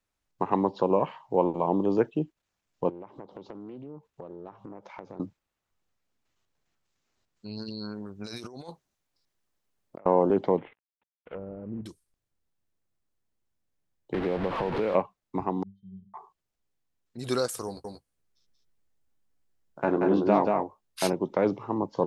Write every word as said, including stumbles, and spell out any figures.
محمد صلاح ولا عمرو زكي ولا احمد حسام ميدو ولا احمد حسن؟ مم، نادي روما. اه ليه طول. آه ميدو. إجابة خاطئة، محمد. ميدو لعب في روما روما. أنا ماليش دعوة، أنا كنت عايز محمد صلاح.